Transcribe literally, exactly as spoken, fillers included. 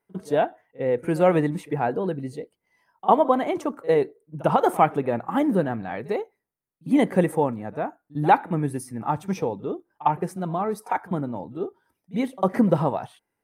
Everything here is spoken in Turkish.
e, preserve edilmiş bir halde olabilecek. Ama bana en çok e, daha da farklı gelen aynı dönemlerde yine Kaliforniya'da LACMA Müzesi'nin açmış olduğu, arkasında Marius Tachmann'ın olduğu bir akım daha var.